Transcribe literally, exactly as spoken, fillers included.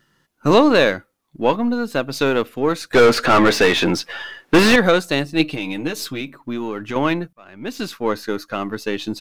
Hello there! Welcome to this episode of Force Ghost Conversations. This is your host, Anthony King, and this week we were joined by Missus Force Ghost Conversations